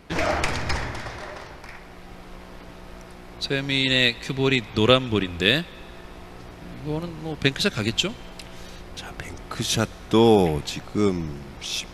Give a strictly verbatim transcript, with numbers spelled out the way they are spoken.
서현민의 큐볼이 노란 볼인데 이거는 뭐 뱅크샷 가겠죠? 자, 뱅크샷도 지금